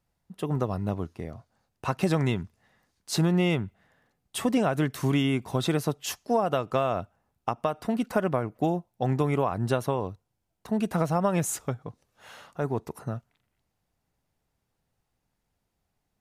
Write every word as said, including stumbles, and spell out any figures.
조금 더 만나볼게요. 박혜정님, 진우님, 초딩 아들 둘이 거실에서 축구하다가 아빠 통기타를 밟고 엉덩이로 앉아서 통기타가 사망했어요. 아이고, 어떡하나.